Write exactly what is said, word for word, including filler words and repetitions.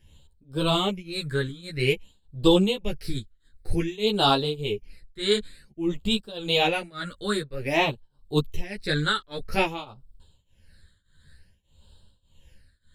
ग्रां दियें ग'लियें दे दौनें बक्खी खु'ल्ले नाले हे ते उल्टी करने आह्‌ला मन होए बगैर उत्थै चलना औखा हा।